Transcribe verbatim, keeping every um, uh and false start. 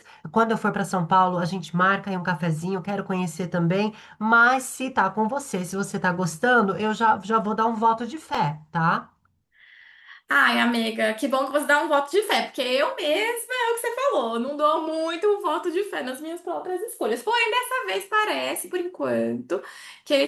Quando eu for para São Paulo, a gente marca aí um cafezinho, quero conhecer também. Mas se tá com você, se você tá gostando, eu já, já vou dar um voto de fé, tá? Ai, amiga, que bom que você dá um voto de fé, porque eu mesma, é o que você falou, não dou muito voto de fé nas minhas próprias escolhas. Porém, dessa vez parece, por enquanto, que